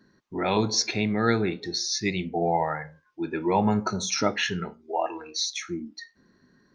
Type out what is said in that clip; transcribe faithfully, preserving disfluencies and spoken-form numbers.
Roads came early to Sittingbourne with the Roman construction of Watling Street.